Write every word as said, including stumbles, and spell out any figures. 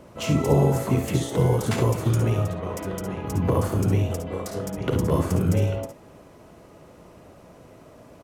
You off if you start to buffer me, buffer me, don't buffer me.